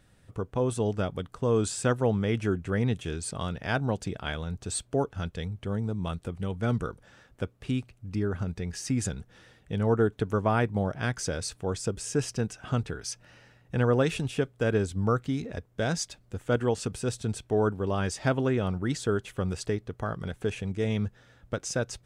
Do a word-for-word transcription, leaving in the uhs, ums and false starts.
a proposal that would close several major drainages on Admiralty Island to sport hunting during the month of November, the peak deer hunting season, in order to provide more access for subsistence hunters. In a relationship that is murky at best, the Federal Subsistence Board relies heavily on research from the State Department of Fish and Game, but sets